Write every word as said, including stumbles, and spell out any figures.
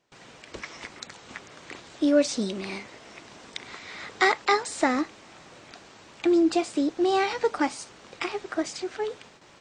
Your tea, man. Uh, Elsa. I mean, Jessie, may I have a quest- I have a question for you?